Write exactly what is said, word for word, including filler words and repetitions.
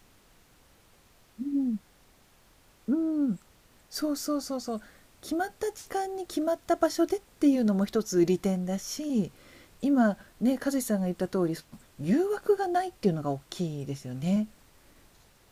うん、うん、そうそうそうそう。決まった時間に決まった場所でっていうのも一つ利点だし、今ね、和志さんが言った通り、その誘惑がないっていうのが大きいですよね。